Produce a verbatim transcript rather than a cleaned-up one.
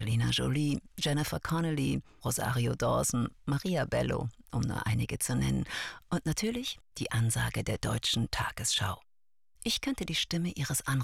Angelina Jolie, Jennifer Connelly, Rosario Dawson, Maria Bello, um nur einige zu nennen. Und natürlich die Ansage der Deutschen Tagesschau. Ich kannte die Stimme ihres Anrufs